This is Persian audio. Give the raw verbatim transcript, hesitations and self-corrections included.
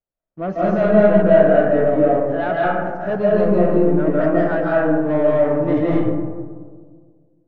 مثلا در ادبیات رفت خیلی داریم نام الوارده